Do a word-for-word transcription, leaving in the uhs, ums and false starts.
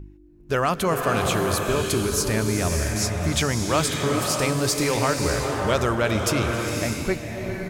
Their outdoor furniture is built to withstand the elements, featuring rust-proof stainless steel hardware, weather-ready teak, and quick